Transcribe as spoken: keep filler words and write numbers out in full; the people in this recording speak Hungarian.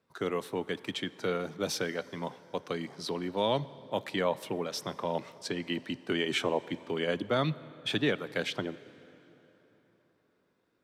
körről fogok egy kicsit beszélgetni ma Patai Zolival, aki a Flawless-nek a cégépítője és alapítója egyben, és egy érdekes, nagyon